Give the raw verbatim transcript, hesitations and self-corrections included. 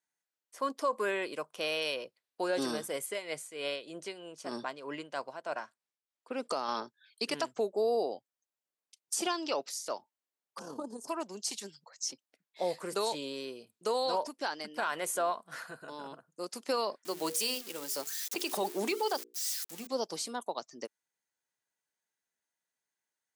손톱을 이렇게 보여주면서 응. 에스엔에스에 인증샷 응. 많이 올린다고 하더라. 그러니까 이렇게 응. 딱 보고 칠한 게 없어. 그거는 응. 서로 눈치 주는 거지. 어, 그렇지. 너, 너, 너 투표 안 했나? 투표 안 했어. 어, 너 투표, 너 뭐지? 이러면서. 특히 거, 우리보다, 우리보다 더 심할 것 같은데.